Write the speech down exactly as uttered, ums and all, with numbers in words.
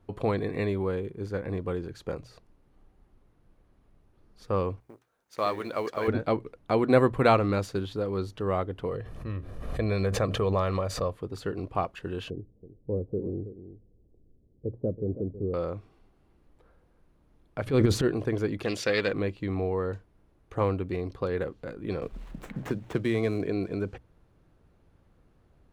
point in any way is at anybody's expense. So, so I wouldn't, I, I would, I would, I would never put out a message that was derogatory hmm. in an attempt to align myself with a certain pop tradition or a certain acceptance into a. I feel like there's certain things that you can say that make you more prone to being played at, at you know, to, to being in, in, in the